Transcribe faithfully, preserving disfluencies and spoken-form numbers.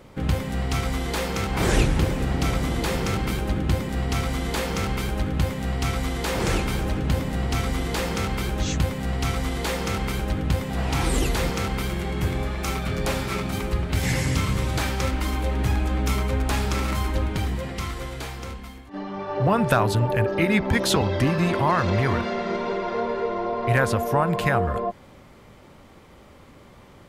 one thousand eighty pixel D V R mirror. It has a front camera,